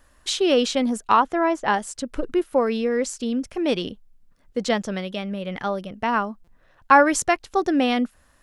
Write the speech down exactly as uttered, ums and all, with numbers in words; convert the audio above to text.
Association has authorized us to put before your esteemed committee," the gentleman again made an elegant bow, "our respectful demand